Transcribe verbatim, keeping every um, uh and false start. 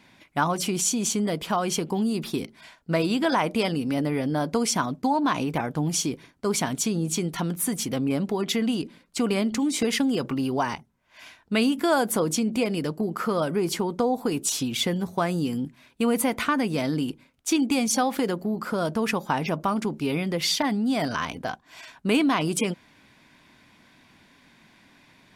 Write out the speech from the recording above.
然后去细心的挑一些工艺品。每一个来店里面的人呢，都想多买一点东西，都想尽一尽他们自己的绵薄之力，就连中学生也不例外。每一个走进店里的顾客，瑞秋都会起身欢迎，因为在他的眼里，进店消费的顾客都是怀着帮助别人的善念来的。每买一件